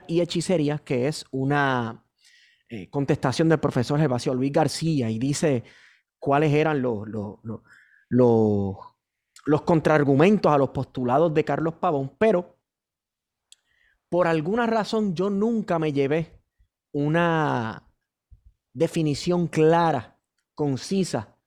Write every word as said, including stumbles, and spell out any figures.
y hechicería, que es una eh, contestación del profesor Gervasio Luis García, y dice cuáles eran los, los, los, los, los contraargumentos a los postulados de Carlos Pavón, pero por alguna razón yo nunca me llevé una definición clara, concisa